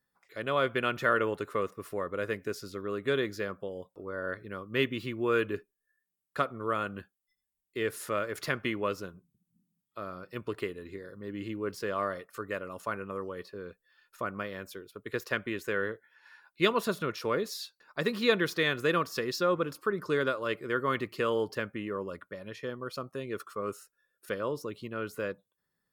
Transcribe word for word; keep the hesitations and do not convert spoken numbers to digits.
I know I've been uncharitable to Kvothe before, but I think this is a really good example where, you know, maybe he would cut and run if uh, if Tempi wasn't uh, implicated here. Maybe he would say, all right, forget it. I'll find another way to find my answers. But because Tempi is there, he almost has no choice. I think he understands. They don't say so, but it's pretty clear that like they're going to kill Tempi or like banish him or something if Kvothe fails. Like he knows that